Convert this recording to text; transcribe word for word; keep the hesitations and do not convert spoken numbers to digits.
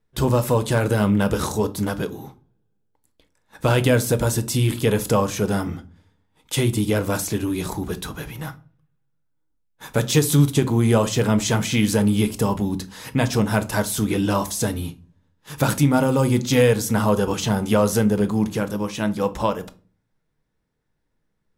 تو وفا کردم نه به خود نه به او، و اگر سپس تیغ گرفتار شدم کی دیگر وصل روی خوب تو ببینم. و چه سود که گویی عاشقم شمشیر زنی یکتا بود، نه چون هر ترسوی لاف زنی. وقتی مرا لای جرز نهاده باشند، یا زنده به گور کرده باشند یا پاره ب...